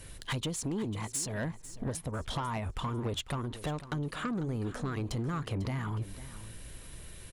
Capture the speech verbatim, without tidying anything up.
"I just mean that, sir," was the reply, upon which Gaunt felt uncommonly inclined to knock him down.